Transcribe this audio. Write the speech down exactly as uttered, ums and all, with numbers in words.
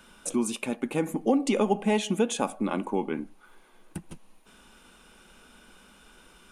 Arbeitslosigkeit bekämpfen und die europäischen Wirtschaften ankurbeln.